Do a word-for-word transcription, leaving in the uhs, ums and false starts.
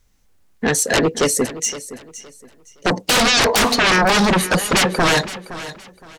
هسألك يا ستي. طب ايه هو أطول نهر في أفريقيا؟